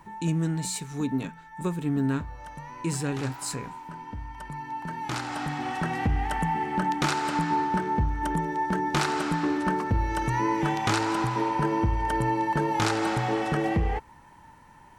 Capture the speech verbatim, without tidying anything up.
именно сегодня, во времена изоляции.